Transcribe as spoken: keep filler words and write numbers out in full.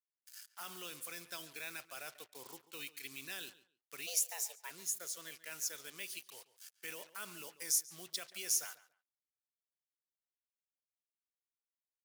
AMLO enfrenta un gran aparato corrupto y criminal. Priistas y panistas son el cáncer de México, pero AMLO es mucha pieza.